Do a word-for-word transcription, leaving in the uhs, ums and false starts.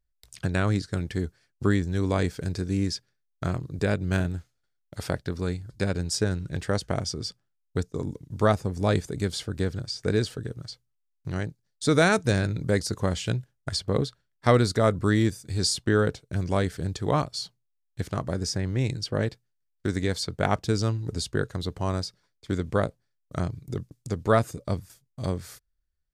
And now he's going to breathe new life into these um, dead men, effectively dead in sin and trespasses, with the breath of life that gives forgiveness, that is forgiveness. All right? So that then begs the question, I suppose, how does God breathe his spirit and life into us, if not by the same means, right? Through the gifts of baptism, where the Spirit comes upon us, through the breath, um, the the breath of of